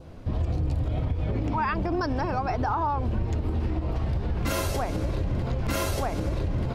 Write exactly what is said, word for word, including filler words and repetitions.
Ôi, ăn cái mình nó thì có vẻ đỡ hơn. Quẹt, quẹt.